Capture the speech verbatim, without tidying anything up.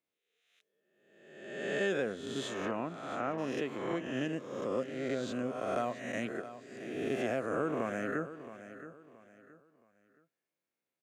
Hey there, this is Ron. I want to take a quick minute to let you guys know about Anchor. If you haven't heard about Anchor,